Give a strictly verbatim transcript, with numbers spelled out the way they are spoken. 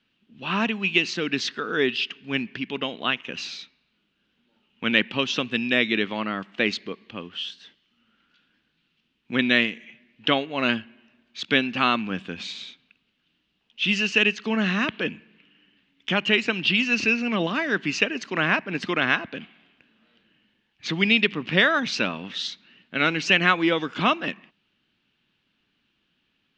Why do we get so discouraged when people don't like us? When they post something negative on our Facebook post? When they don't want to spend time with us? Jesus said it's going to happen. Can I tell you something? Jesus isn't a liar. If he said it's going to happen, it's going to happen. So we need to prepare ourselves and understand how we overcome it.